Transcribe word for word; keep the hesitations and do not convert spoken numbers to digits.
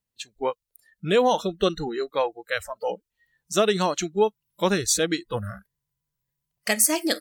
Trung Quốc. Nếu họ không tuân thủ yêu cầu của kẻ phạm tội, gia đình họ Trung Quốc có thể sẽ bị tổn hại. Cảnh sát nhận